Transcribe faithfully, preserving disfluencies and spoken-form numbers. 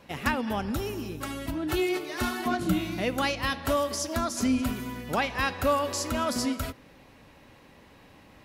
harmoni muni harmoni hey why aku sengosi why aku sengosi